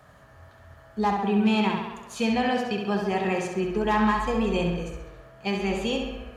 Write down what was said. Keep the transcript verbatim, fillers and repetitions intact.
La primera, siendo los tipos de reescritura más evidentes, es decir,